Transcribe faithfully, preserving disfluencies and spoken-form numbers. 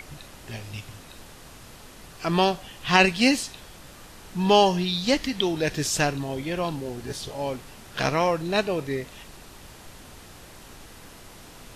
در لیبی. اما هرگز ماهیت دولت سرمایه را مورد سوال قرار نداده